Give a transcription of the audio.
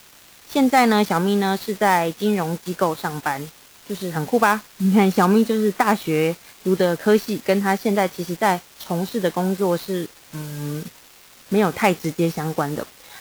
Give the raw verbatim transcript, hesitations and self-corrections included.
现在呢，小咪呢是在金融机构上班，就是很酷吧？你看，小咪就是大学读的科系，跟他现在其实在从事的工作是嗯没有太直接相关的。